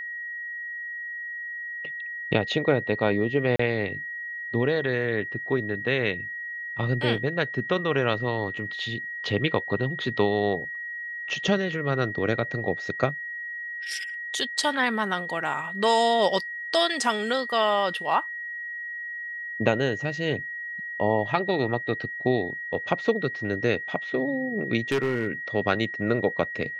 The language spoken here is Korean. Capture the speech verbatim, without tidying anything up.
야, 친구야, 내가 요즘에 노래를 듣고 있는데, 아, 근데 응. 맨날 듣던 노래라서 좀 지- 재미가 없거든? 혹시 너 추천해줄 만한 노래 같은 거 없을까? 추천할 만한 거라. 너 어떤 장르가 좋아? 나는 사실, 어, 한국 음악도 듣고, 어, 팝송도 듣는데, 팝송 위주를 더 많이 듣는 것 같아.